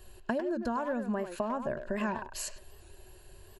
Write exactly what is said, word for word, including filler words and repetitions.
I am the daughter of my father, perhaps.